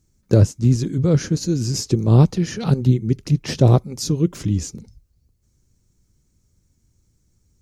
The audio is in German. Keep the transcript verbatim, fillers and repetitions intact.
dass diese Überschüsse systematisch an die Mitgliedstaaten zurückfließen.